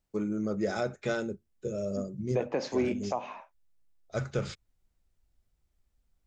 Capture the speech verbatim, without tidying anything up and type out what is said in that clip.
والمبيعات كانت آه، ده مين التسويق يعني صح. اكتر